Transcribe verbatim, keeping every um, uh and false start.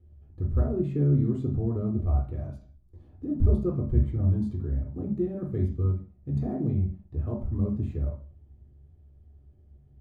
to proudly show your support of the podcast. Then post up a picture on Instagram, LinkedIn, or Facebook and tag me to help promote the show.